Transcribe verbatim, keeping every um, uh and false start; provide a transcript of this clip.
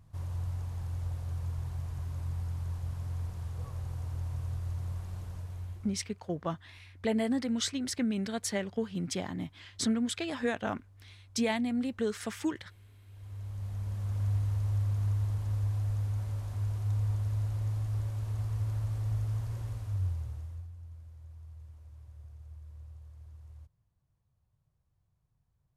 etniske grupper, blandt andet det muslimske mindretal rohingyerne, som du måske har hørt om. De er nemlig blevet forfulgt.